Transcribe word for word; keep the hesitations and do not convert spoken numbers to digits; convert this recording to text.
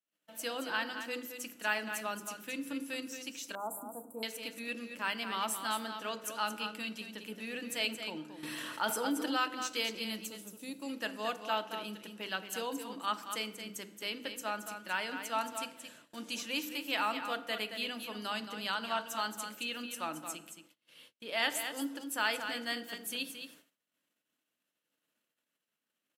einundfünfzig dreiundzwanzig fünfundfünfzig Straßenverkehrsgebühren keine Maßnahmen trotz angekündigter Gebührensenkung. Als Unterlagen stehen Ihnen zur Verfügung der Wortlaut der Interpellation vom achtzehnten September zweitausenddreiundzwanzig und die schriftliche Antwort der Regierung vom neunten Januar zweitausendvierundzwanzig. Die Erstunterzeichnenden verzichten